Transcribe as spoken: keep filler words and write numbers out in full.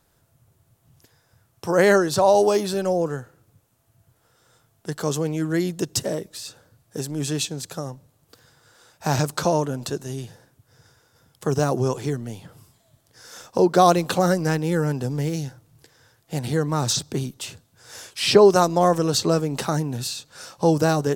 Prayer is always in order. Because when you read the text, as musicians come, I have called unto thee, for thou wilt hear me. O God, incline thine ear unto me, and hear my speech. Show thy marvelous loving kindness, O thou that